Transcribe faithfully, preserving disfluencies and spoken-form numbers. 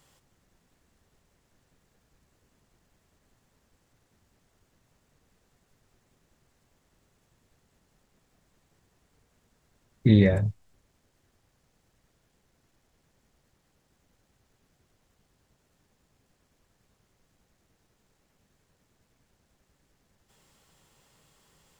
Iya.